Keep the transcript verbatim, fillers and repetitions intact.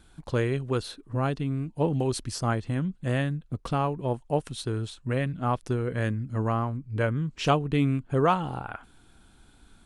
Clay was riding almost beside him, and a cloud of officers ran after and around them, shouting, "Hurrah!"